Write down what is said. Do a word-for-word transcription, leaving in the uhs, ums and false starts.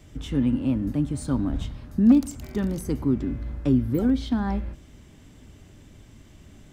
tuning in. Thank you so much. Meet Domi Sekudu, a very shy